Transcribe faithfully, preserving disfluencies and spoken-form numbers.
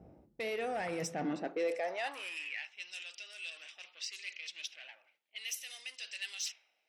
pero ahí estamos a pie de cañón y haciéndolo todo lo mejor posible, que es nuestra labor. En este momento tenemos